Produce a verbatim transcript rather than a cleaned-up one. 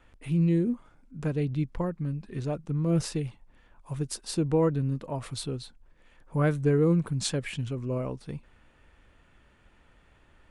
He knew that a department is at the mercy of its subordinate officers, who have their own conceptions of loyalty.